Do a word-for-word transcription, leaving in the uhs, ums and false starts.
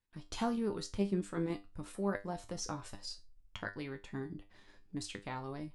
I tell you it was taken from it before it left this office, tartly returned Mister Galloway.